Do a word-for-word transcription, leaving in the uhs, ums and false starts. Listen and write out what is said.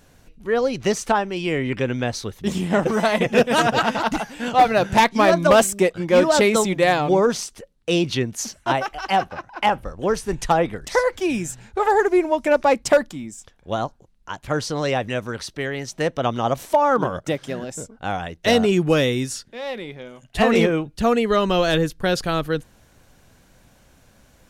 Really? This time of year, you're going to mess with me. Yeah, right. I'm going to pack my the, musket and go you chase have the you down. Worst agents I ever, ever. Worse than tigers. Turkeys. Who ever heard of being woken up by turkeys? Well, I, personally, I've never experienced it, but I'm not a farmer. Ridiculous. All right. Uh, Anyways. Anywho. Tony, Anywho. Tony Romo at his press conference